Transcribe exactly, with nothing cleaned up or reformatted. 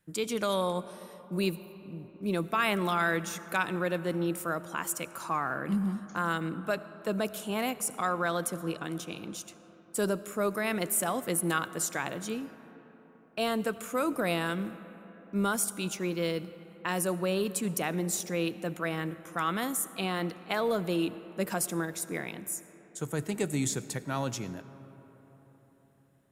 digital. We've, you know, by and large, gotten rid of the need for a plastic card. Mm-hmm. um, but the mechanics are relatively unchanged. So the program itself is not the strategy. And the program must be treated as a way to demonstrate the brand promise and elevate the customer experience. So if I think of the use of technology in it,